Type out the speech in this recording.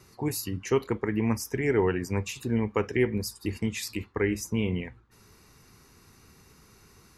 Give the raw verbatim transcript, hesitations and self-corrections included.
Дискуссии четко продемонстрировали значительную потребность в технических прояснениях.